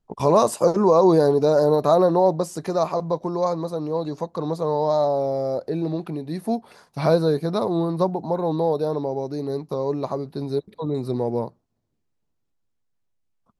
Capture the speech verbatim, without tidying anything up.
خلاص حلو قوي يعني. ده انا تعالى نقعد بس كده حبة، كل واحد مثلا يقعد يفكر مثلا هو ايه اللي ممكن يضيفه في حاجة زي كده، ونظبط مرة ونقعد يعني مع بعضينا. انت قول لي حابب تنزل، ننزل مع بعض.